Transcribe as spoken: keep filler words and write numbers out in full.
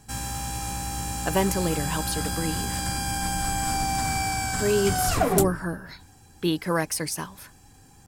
A ventilator helps her to breathe. Breathes for her. Bee corrects herself.